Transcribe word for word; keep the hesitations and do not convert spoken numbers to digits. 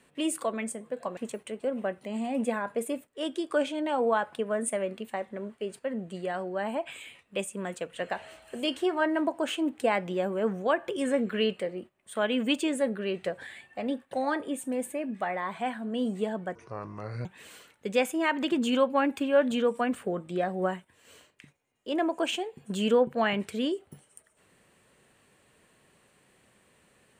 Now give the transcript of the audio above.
Please comment section पे comment chapter की ओर बढ़ते हैं, जहाँ पे सिर्फ एक ही क्वेश्चन है, वो आपके one seventy five number page पर दिया हुआ है डेसिमल चैप्टर का। तो देखिए वन नंबर क्वेश्चन क्या दिया हुआ है, what is a greater, sorry which is a greater, यानी कौन इसमें से बड़ा है, हमें यह बताना है। तो जैसे यहाँ पे देखिए जीरो पॉइंट थ्री और जीरो पॉइंट फोर दिया हुआ है। ये number question zero point three